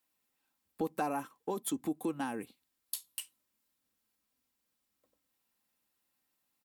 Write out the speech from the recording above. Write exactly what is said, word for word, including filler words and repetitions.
pụtara otu puku narị.